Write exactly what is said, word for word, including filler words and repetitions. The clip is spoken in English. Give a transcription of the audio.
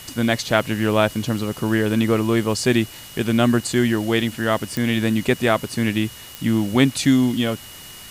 to the next chapter of your life in terms of a career. Then you go to Louisville City. You're the number two. You're waiting for your opportunity. Then you get the opportunity. You win two, you know,